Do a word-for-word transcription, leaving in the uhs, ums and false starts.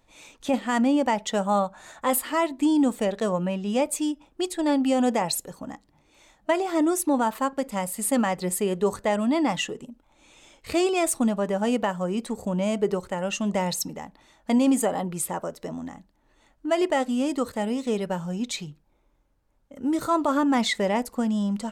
که همه بچه ها از هر دین و فرقه و ملیتی میتونن بیان و درس بخونن. ولی هنوز موفق به تأسیس مدرسه دخترونه نشدیم. خیلی از خانواده های بهایی تو خونه به دختراشون درس میدن و نمیذارن بی سواد بمونن. ولی بقیه دخترای غیر بهایی چی؟ میخوام با هم مشورت کنیم تا